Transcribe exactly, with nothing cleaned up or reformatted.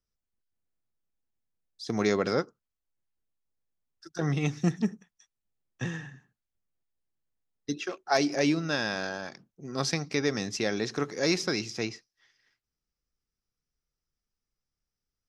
Se murió, ¿verdad? Tú también. De hecho, hay, hay una, no sé en qué demencial es, creo que ahí está dieciséis.